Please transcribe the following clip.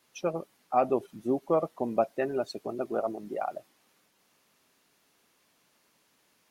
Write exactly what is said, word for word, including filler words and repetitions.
Adolf Zukor combatté nella seconda guerra mondiale.